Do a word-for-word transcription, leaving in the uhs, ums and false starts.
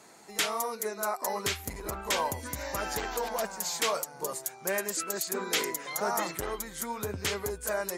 Young and I only feed a cross. My chick don't watch the short bus, man, especially. Cause these girls be drooling every time they